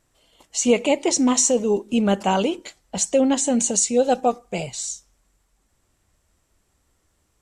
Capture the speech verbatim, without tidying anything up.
Si aquest és massa dur i metàl·lic, es té una sensació de poc pes.